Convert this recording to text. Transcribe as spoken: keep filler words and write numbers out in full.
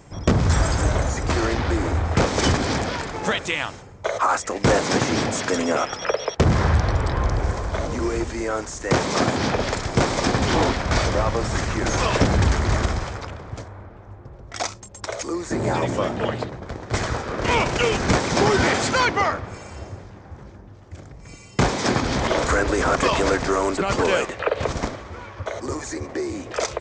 Securing B. Threat down. Hostile death machine spinning up. U A V on standby. Bravo secure. Losing Alpha. Sniper! Friendly hunter-killer drone deployed. Losing B.